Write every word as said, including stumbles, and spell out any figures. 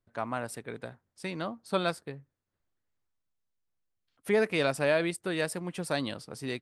cámara secreta. Sí, ¿no? Son las que... Fíjate que ya las había visto ya hace muchos años, así de